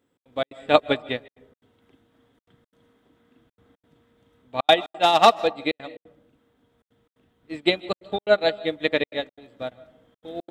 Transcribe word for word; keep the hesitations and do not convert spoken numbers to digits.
भाई साहब बच गए, भाई साहब बच गए हम। इस गेम को थोड़ा रश गेम प्ले करेंगे आज इस बार,